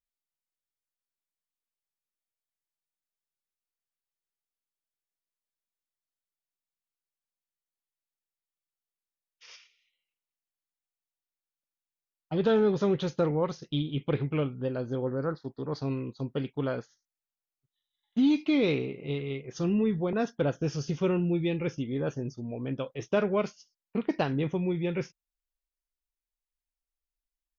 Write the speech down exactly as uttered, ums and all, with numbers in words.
A mí también me gusta mucho Star Wars y, y, por ejemplo, de las de Volver al Futuro son, son películas, sí que eh, son muy buenas, pero hasta eso sí fueron muy bien recibidas en su momento. Star Wars creo que también fue muy bien recibida.